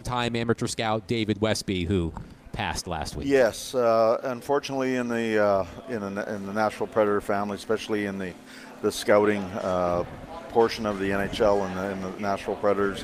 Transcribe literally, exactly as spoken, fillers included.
time amateur scout David Westby, who passed last week. Yes, uh, unfortunately, in the uh, in, a, in the Nashville Predator family, especially in the the scouting uh, portion of the N H L and the, and the Nashville Predators,